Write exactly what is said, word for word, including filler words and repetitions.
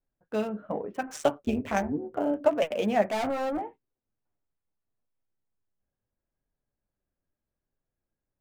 Cơ hội xác suất chiến thắng có có vẻ như là cao hơn á.